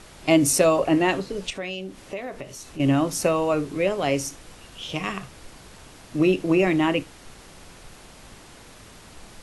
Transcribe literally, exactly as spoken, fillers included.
And so, and that was with a trained therapist, you know, so I realized, yeah, we, we are not